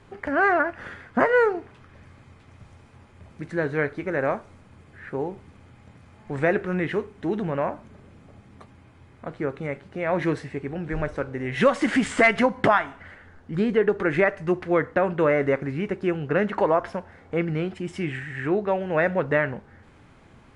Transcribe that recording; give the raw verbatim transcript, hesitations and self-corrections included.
Bicho azul aqui, galera, ó. Show. O velho planejou tudo, mano, ó. Aqui, ó, quem é, quem é o Joseph aqui? Vamos ver uma história dele. Joseph Sed é o pai, líder do projeto do Portão do Éden. Acredita que é um grande Colopson eminente e se julga um Noé moderno.